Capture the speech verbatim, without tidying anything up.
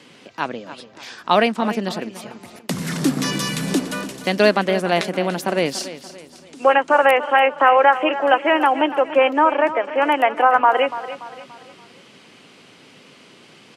abre hoy. Ahora información de servicio. Centro de pantallas de la D G T, buenas tardes. Buenas tardes. A esta hora, circulación en aumento, que no retención en la entrada a Madrid.